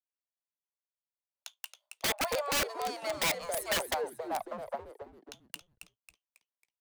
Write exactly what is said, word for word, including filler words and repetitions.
ọ bụghị mmadụ niile ma esi asasị na ụzọ